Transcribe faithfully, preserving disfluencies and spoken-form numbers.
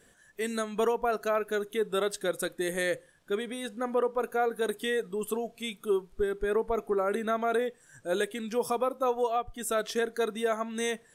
इन नंबरों पर कॉल करके दर्ज कर सकते हैं। कभी भी इस नंबरों पर कॉल करके दूसरों की पैरों पर कुल्हाड़ी ना मारे, लेकिन जो खबर था वो आपके साथ शेयर कर दिया हमने।